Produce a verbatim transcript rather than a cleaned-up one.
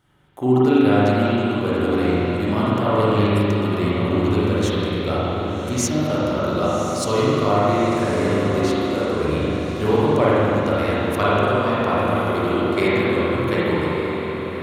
കൂടുതൽ രാജ്യങ്ങളിൽ നിന്ന് വരുന്നവരെയും വിമാനത്താവളങ്ങളിൽ എത്തുന്നവരെയും കൂടുതൽ പരിശോധിക്കുക, വിസ റദ്ദാക്കുക, സ്വയം ക്വാറന്റൈനിൽ കഴിയാൻ നിർദ്ദേശിക്കുക തുടങ്ങി രോഗം പടരുന്നത് തടയാൻ ഫലപ്രദമായ പല നടപടികളും കേന്ദ്ര ഗവൺമെന്റ് കൈക്കൊണ്ടു.